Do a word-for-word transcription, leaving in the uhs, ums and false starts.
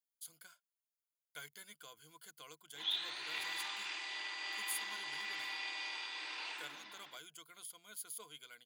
ଶଙ୍କା, ଟାଇଟାନିକ୍ ଅଭିମୁଖେ ତଳକୁ ଯାଇଥିବା ବୁଡ଼ାଜାହାଜଟି ଠିକ୍ ସମୟରେ ମିଳିବ ନାହିଁ, କାରଣ ତା'ର ବାୟୁ ଯୋଗାଣ ସମୟ ଶେଷ ହୋଇଗଲାଣି।